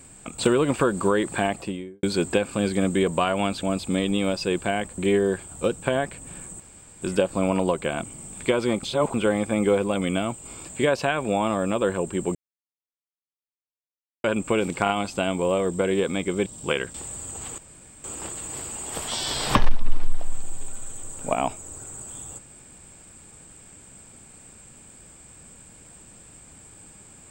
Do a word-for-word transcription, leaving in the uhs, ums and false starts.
So if you're looking for a great pack to use, it definitely is going to be a buy once, once made in U S A pack. Gear U T pack is definitely one to look at. If you guys are going to sell ones or anything, go ahead and let me know. If you guys have one or another Hill People, go ahead and put it in the comments down below, or better yet, make a video later. Wow.